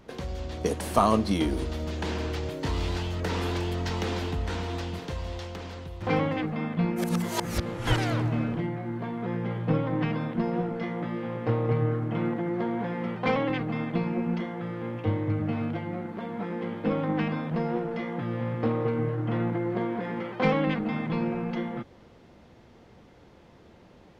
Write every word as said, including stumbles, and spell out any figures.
It found you.